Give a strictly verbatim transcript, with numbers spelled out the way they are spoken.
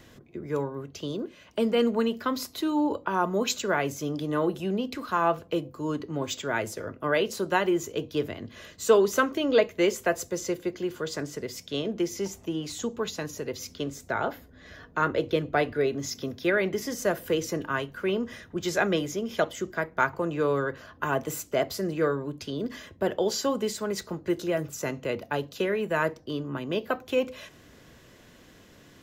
your routine. And then when it comes to uh, moisturizing, you know, you need to have a good moisturizer, all right? So that is a given. So something like this, that's specifically for sensitive skin. This is the Super Sensitive Skin Stuff. Um, again, by Graydon Skincare, and this is a face and eye cream, which is amazing. Helps you cut back on your uh, the steps in your routine, but also this one is completely unscented. I carry that in my makeup kit.